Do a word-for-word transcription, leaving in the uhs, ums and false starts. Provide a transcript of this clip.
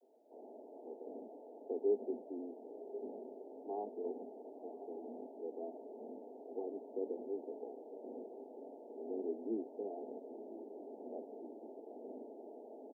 So this is the module with a one set of intervals. And we will use that as the